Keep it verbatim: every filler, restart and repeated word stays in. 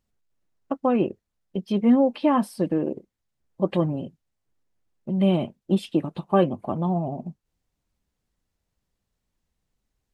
やっぱり自分をケアすることにね、意識が高いのかな。